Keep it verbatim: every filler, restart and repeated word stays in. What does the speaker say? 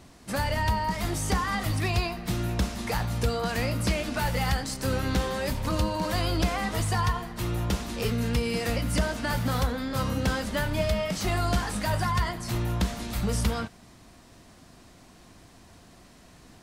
Творяемся людьми, который день подряд штурмует бурые небеса, и мир идет на дно, но вновь нам нечего сказать. Мы смотрим.